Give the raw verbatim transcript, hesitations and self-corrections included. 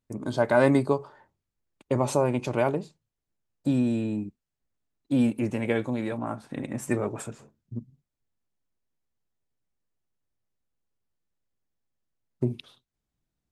o sea, académico, es basada en hechos reales y, y, y tiene que ver con idiomas, y ese tipo de cosas. Sí.